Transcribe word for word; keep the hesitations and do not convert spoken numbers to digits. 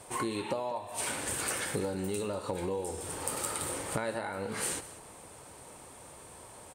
kỳ to, gần như là khổng lồ. Hai tháng